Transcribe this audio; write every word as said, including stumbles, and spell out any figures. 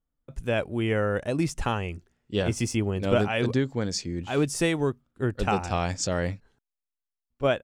that we are at least tying yeah. A C C wins. No, but the, I, the Duke win is huge. I would say we're or tie. Or the tie, sorry. But